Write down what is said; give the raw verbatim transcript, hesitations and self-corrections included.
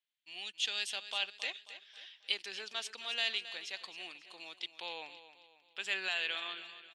mucho esa parte. Entonces es más como la delincuencia común, como tipo, pues el ladrón